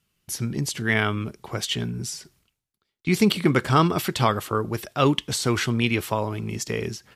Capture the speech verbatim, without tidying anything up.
Some Instagram questions. Do you think you can become a photographer without a social media following these days?